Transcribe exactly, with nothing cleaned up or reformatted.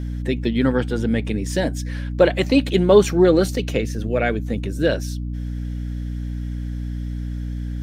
think the universe doesn't make any sense. But I think in most realistic cases, what I would think is this.